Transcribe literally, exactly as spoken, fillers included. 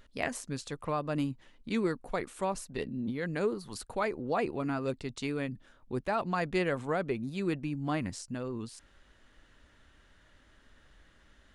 "Yes, Mister Clawbunny, you were quite frostbitten. Your nose was quite white when I looked at you, and without my bit of rubbing, you would be minus nose."